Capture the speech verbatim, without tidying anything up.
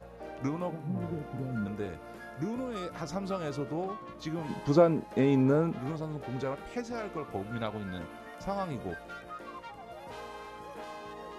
르노가 한국에 들어왔는데 르노의 삼성에서도 지금 부산에 있는 르노 삼성 공장을 폐쇄할 걸 고민하고 있는 상황이고